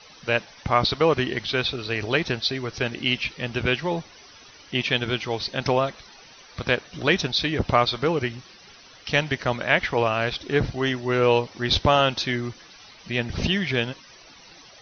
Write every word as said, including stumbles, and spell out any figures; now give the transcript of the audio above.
that possibility exists as a latency within each individual, each individual's intellect, but that latency of possibility can become actualized if we will respond to the infusion